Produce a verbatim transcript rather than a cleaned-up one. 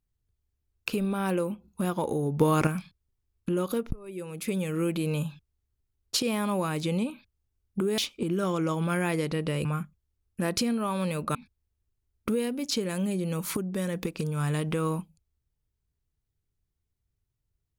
ki malo weko o bota lokke pe oyumo cwiny Rudi-ni ci en owaco ni dwe iloko lok marac adada ma latin romo-ni ogamo dwe abicel angeci no pud bene pe kinywalo ado.